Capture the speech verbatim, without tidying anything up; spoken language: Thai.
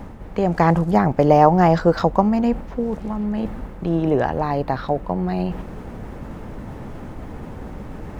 เตรียมการทุกอย่างไปแล้วไงคือเขาก็ไม่ได้พูดว่าไม่ดีหรืออะไรแต่เขาก็ไม่